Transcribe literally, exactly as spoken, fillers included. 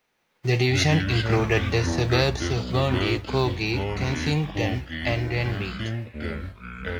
The division included the suburbs of Bondi, Coogee, Kensington and Randwick.